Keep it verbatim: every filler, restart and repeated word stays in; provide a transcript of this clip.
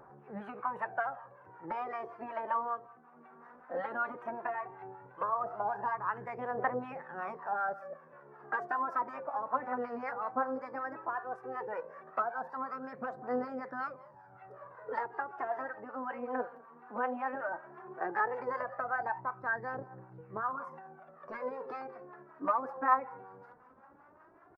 Music पाहू शकता. Del H P Lenovo लेनोवोचे ThinkPad Mouse Mouse guard. आणि त्याच्यानंतर मी एक कस्टमरसाठी एक ऑफर ठेवलेली आहे. ऑफर मी त्याच्यामध्ये पाच वस्तू देतोय. पाच वस्तूमध्ये मी फर्स्ट देतोय लॅपटॉप चार्जर बिगो ओरिजिनल वन इयर गॅरंटीचा लॅपटॉप आहे. Laptop charger Mouse cleaning kit Mouse pad